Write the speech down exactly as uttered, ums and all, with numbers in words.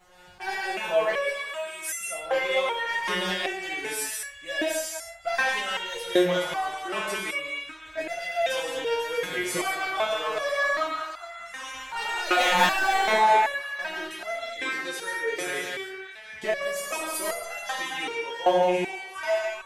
Get this